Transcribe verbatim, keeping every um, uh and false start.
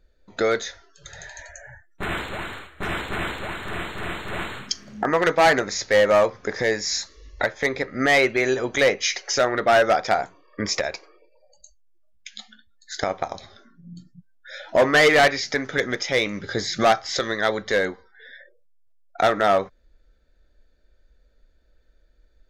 Good. I'm not going to buy another spearbow because I think it may be a little glitched, so I'm going to buy a Rattata instead. Star battle. Or maybe I just didn't put it in the team because that's something I would do. I don't know.